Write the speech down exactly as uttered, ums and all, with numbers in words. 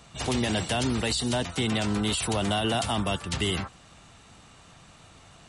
Mianadano ny raisina teny amin'ny Soanala Ambatobe.